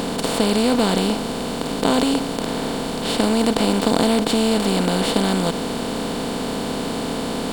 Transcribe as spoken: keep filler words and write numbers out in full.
Say to your body, body, show me the painful energy of the emotion I'm looking at.